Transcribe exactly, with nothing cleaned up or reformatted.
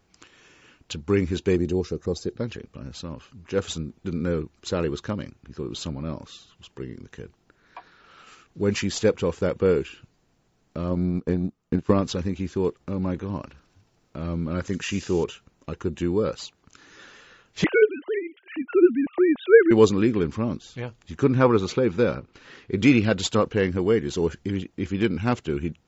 to bring his baby daughter across the Atlantic by herself. Jefferson didn't know Sally was coming. He thought it was someone else who was bringing the kid. When she stepped off that boat um, in, in France, I think he thought, oh, my God. Um, and I think she thought, I could do worse. She could have been free. She could have been free. Slavery wasn't legal in France. Yeah. You couldn't have her as a slave there. Indeed, he had to start paying her wages, or if, if he didn't have to, he'd